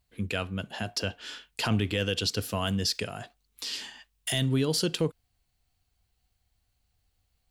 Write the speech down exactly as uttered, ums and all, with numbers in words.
and government had to come together just to find this guy. And we also talk